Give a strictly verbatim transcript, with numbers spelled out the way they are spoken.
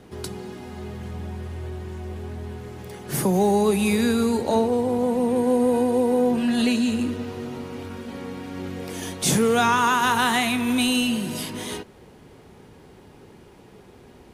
For you only try me.